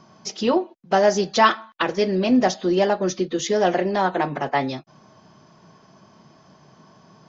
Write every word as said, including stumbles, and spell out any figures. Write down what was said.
Montesquiu va desitjar ardentment d'estudiar la constitució del Regne de Gran Bretanya.